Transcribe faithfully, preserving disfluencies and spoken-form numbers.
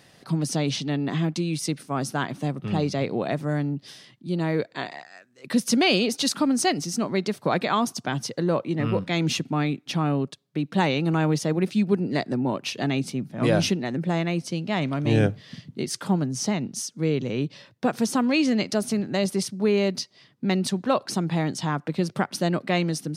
conversation, and how do you supervise that if they have a play date or whatever? And, you know, because uh, to me, it's just common sense. It's not very difficult. I get asked about it a lot, you know, mm. what games should my child be playing? And I always say, well, if you wouldn't let them watch an eighteen film, yeah. you shouldn't let them play an eighteen game. I mean, yeah. it's common sense, really. But for some reason, it does seem that there's this weird mental block some parents have because perhaps they're not gamers themselves.